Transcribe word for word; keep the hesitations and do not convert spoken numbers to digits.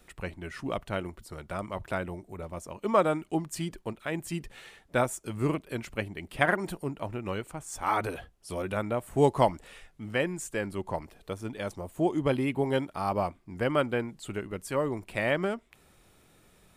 entsprechende Schuhabteilung bzw. Damenabkleidung oder was auch immer dann umzieht und einzieht. Das wird entsprechend entkernt und auch eine neue Fassade soll dann davor kommen. Wenn es denn so kommt, das sind erstmal Vorüberlegungen, aber wenn man denn zu der Überzeugung käme,